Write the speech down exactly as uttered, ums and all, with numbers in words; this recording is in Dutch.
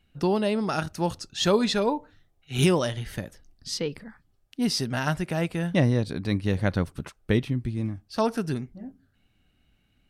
doornemen, maar het wordt sowieso heel erg vet. Zeker. Je zit mij aan te kijken. Ja, ja, ik denk, jij gaat over Patreon beginnen. Zal ik dat doen? Ja.